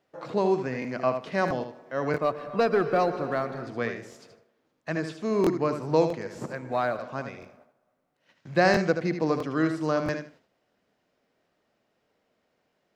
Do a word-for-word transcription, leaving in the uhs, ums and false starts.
clothing of camel hair with a leather belt around his waist, and his food was locusts and wild honey. Then the people of Jerusalem and